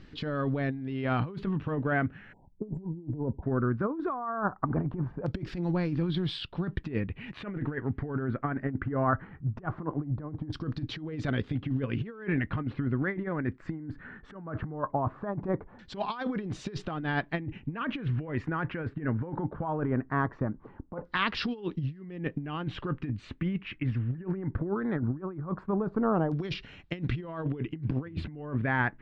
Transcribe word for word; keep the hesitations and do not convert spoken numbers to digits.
when the uh, host of a program interviews a reporter. Those are, I'm going to give a big thing away, those are scripted. Some of the great reporters on N P R definitely don't do scripted two ways, and I think you really hear it, and it comes through the radio, and it seems so much more authentic. So I would insist on that, and not just voice, not just, you know, vocal quality and accent, but actual human, non-scripted speech is really important and really hooks the listener, and I wish N P R would embrace more of that